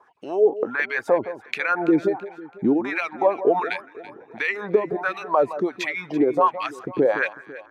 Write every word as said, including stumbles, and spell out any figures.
오랩에서 계란 대신 요리란과 오믈렛, 내일 더 빛나는 마스크 제이준에서 마스크팩,